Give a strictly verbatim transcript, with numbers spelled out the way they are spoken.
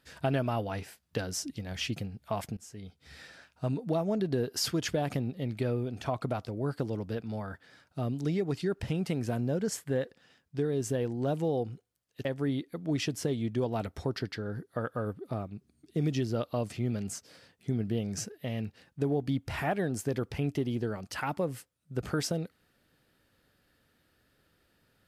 I know my wife does, you know, she can often see. Um, well, I wanted to switch back and, and go and talk about the work a little bit more. Um, Leah, with your paintings, I noticed that there is a level every, we should say you do a lot of portraiture or, or um, images of, of humans, human beings, and there will be patterns that are painted either on top of the person.